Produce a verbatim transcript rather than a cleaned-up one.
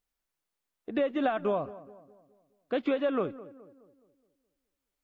ide ji la do ka chwe je loy